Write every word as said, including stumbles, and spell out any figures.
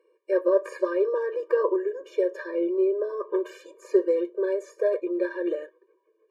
Er war zweimaliger Olympiateilnehmer und Vize-Weltmeister in der Halle.